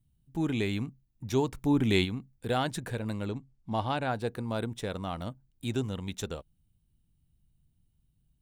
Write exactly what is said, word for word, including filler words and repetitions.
ജയ്പൂരിലെയും ജോധ്പൂരിലെയും രാജ്ഘരണകളും മഹാരാജാക്കന്മാരും ചേർന്നാണ് ഇത് നിർമ്മിച്ചത്.